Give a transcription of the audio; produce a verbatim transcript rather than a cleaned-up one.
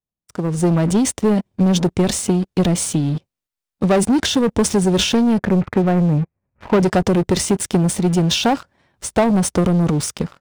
взаимодействия между Персией и Россией, возникшего после завершения Крымской войны, в ходе которой персидский Насреддин-шах встал на сторону русских.